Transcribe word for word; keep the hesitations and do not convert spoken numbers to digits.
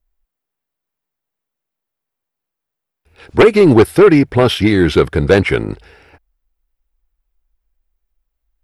Breaking with thirty plus years of convention,